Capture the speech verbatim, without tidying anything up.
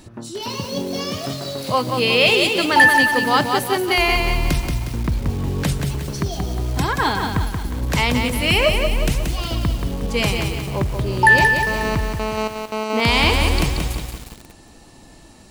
Okay, ये तो मनस्वी को बहुत पसंद है। हाँ, and this is jam. Okay, next